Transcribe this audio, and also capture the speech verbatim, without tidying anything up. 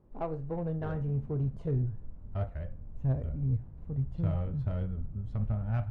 I was born in nineteen forty-two. Okay. So, so yeah, forty-two. So, so the, sometime after